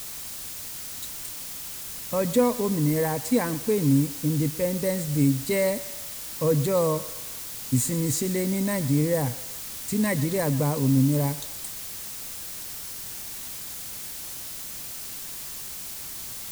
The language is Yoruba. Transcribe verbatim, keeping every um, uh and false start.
Ọjọ́ òmìnira tí à ń pè ní Independence Day jẹ́ ọjọ́ ìsinmisílẹ̀ ní Nàìjíríà tí Nàìjíríà gba òmìnira.